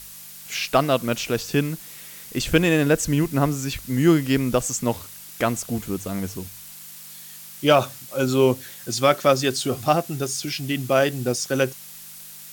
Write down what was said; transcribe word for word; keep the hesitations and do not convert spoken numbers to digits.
Standardmatch schlechthin. Ich finde, in den letzten Minuten haben sie sich Mühe gegeben, dass es noch ganz gut wird, sagen wir es so. Ja, also es war quasi jetzt zu erwarten, dass zwischen den beiden das relativ